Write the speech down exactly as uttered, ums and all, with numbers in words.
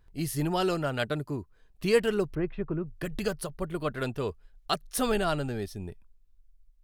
ఈ సినిమాలో నా నటనకు థియేటర్లో ప్రేక్షకులు గట్టిగా చప్పట్లు కొట్టడంతో అచ్చమైన ఆనందమేసింది.